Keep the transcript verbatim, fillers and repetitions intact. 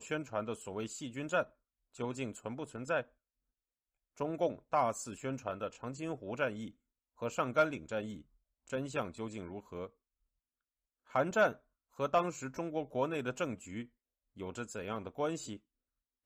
宣传的所谓细菌战究竟存不存在？中共大肆宣传的长津湖战役和上甘岭战役真相究竟如何？韩战和当时中国国内的政局有着怎样的关系？